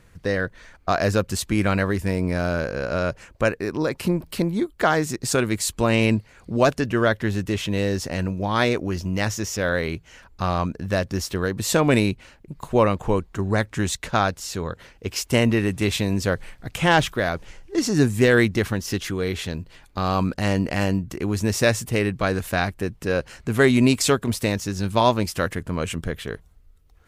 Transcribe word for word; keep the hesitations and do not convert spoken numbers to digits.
there uh, as up to speed on everything. Uh, uh, but it, can can you guys sort of explain what the director's edition is and why it was necessary um, that this director, so many quote unquote director's cuts or extended editions are a cash grab. This is a very different situation, um, and and it was necessitated by the fact that uh, the very unique circumstances involving Star Trek: The Motion Picture.